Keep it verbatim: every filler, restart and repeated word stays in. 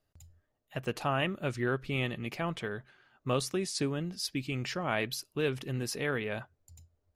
At the time of European encounter, mostly Siouan-speaking tribes lived in this area.